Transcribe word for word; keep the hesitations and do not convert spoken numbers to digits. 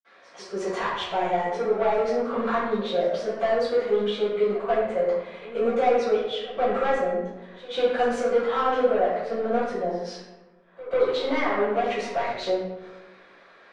This was attached by her to the ways and companionships of those with whom she had been acquainted in the days which, when present, she had considered hard overlooked and monotonous, but which now, in retrospection,